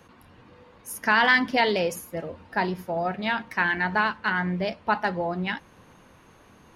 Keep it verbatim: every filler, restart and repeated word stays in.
Scala anche all'estero: California, Canada, Ande, Patagonia.